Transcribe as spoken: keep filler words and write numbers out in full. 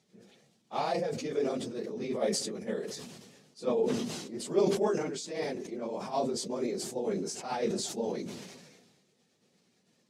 I have given unto the Levites to inherit. So it's real important to understand, you know, how this money is flowing, this tithe is flowing.